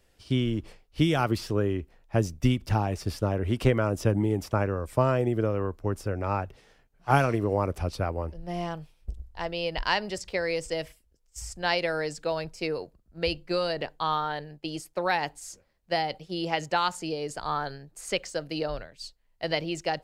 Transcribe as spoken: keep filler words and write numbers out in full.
he he obviously has deep ties to Snyder. He came out and said, me and Snyder are fine, even though there were reports they're not. I don't even want to touch that one. Man, I mean, I'm just curious if Snyder is going to make good on these threats that he has dossiers on six of the owners and that he's got